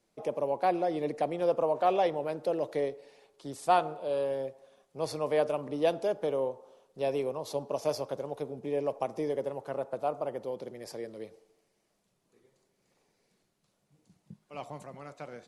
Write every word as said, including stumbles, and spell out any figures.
Hay que provocarla y en el camino de provocarla hay momentos en los que quizás eh, no se nos vea tan brillantes, pero ya digo, ¿no? Son procesos que tenemos que cumplir en los partidos y que tenemos que respetar para que todo termine saliendo bien. Hola, Juanfran, buenas tardes.